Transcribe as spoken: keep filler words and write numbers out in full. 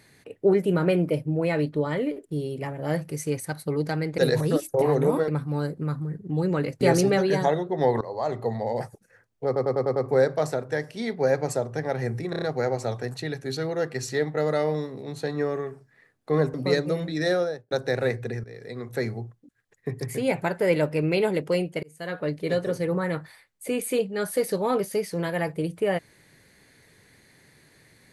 últimamente es muy habitual y la verdad es que sí, es absolutamente Teléfono a todo egoísta, ¿no? volumen. Más, mo- más mo- muy molesto. Y a Yo mí me siento que es había, algo como global, como pu- pu- pu- pu- puede pasarte aquí, puede pasarte en Argentina, puede pasarte en Chile. Estoy seguro de que siempre habrá un, un señor con el, viendo un porque video de extraterrestres de- en Facebook. sí, aparte de lo que menos le puede interesar a cualquier otro ser humano. Sí, sí, no sé, supongo que eso es una característica